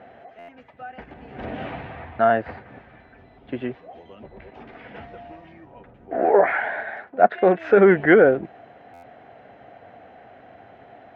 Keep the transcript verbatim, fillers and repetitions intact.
Nice. G G. Oh, that felt so good.